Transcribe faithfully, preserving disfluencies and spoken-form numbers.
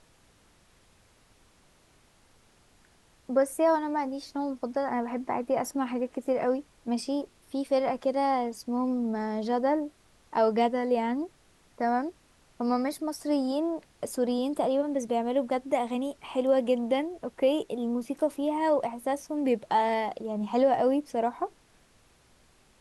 بصي، هو انا ما عنديش نوع مفضل. انا بحب عادي اسمع حاجات كتير قوي. ماشي، في فرقة كده اسمهم جدل او جدل يعني. تمام. هما مش مصريين، سوريين تقريبا، بس بيعملوا بجد اغاني حلوة جدا. اوكي، الموسيقى فيها واحساسهم بيبقى يعني حلوة قوي بصراحة.